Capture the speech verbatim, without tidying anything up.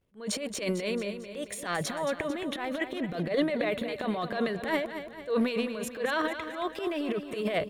मुझे चेन्नई में एक साझा ऑटो में ड्राइवर के बगल में बैठने का मौका मिलता है तो मेरी मुस्कुराहट रोक ही नहीं रुकती है।